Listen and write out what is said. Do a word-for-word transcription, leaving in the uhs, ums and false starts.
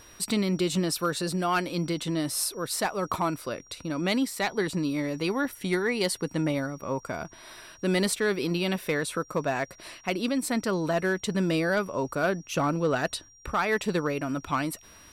just an Indigenous versus non-Indigenous or settler conflict. You know, many settlers in the area, they were furious with the mayor of Oka. The Minister of Indian Affairs for Quebec had even sent a letter to the mayor of Oka, John Ouellette, prior to the raid on the Pines,